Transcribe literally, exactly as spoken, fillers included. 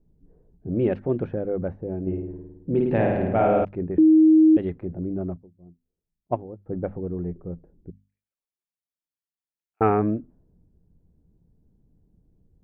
Miért fontos erről beszélni, mit tehetünk vállalatként és egyébként a mindennapokban ahhoz, hogy befogadó légkört. Um,